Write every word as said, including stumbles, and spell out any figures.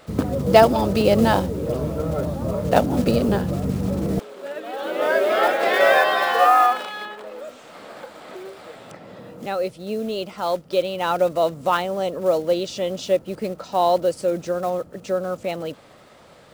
That won't be enough. That won't be enough. Now, if you need help getting out of a violent relationship, you can call the Sojourner Family